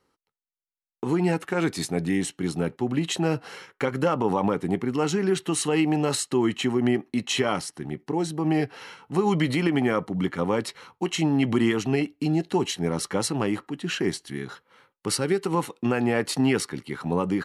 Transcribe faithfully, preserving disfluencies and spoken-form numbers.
Вы не откажетесь, надеюсь, признать публично, когда бы вам это ни предложили, что своими настойчивыми и частыми просьбами вы убедили меня опубликовать очень небрежный и неточный рассказ о моих путешествиях, посоветовав нанять нескольких молодых